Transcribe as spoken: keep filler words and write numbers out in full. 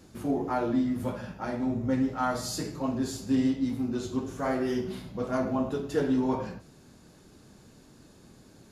Before I leave, I know many are sick on this day, even this Good Friday, but I want to tell you,